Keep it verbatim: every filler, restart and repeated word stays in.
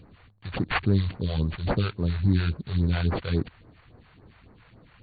its extreme forms, and certainly here in the United States.